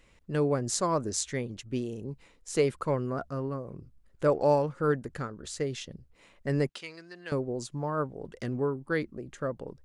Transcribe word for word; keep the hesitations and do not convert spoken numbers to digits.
No one saw the strange being, save Connla alone, though all heard the conversation. And the king and the nobles marveled and were greatly troubled.